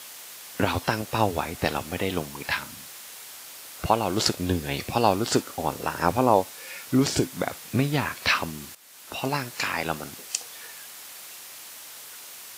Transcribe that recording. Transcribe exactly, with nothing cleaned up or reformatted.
เราตั้งเป้าไว้แต่เราไม่ได้ลงมือทำเพราะเรารู้สึกเหนื่อยเพราะเรารู้สึกอ่อนล้าเพราะเรารู้สึกแบบไม่อยากทำเพราะร่างกายเรามัน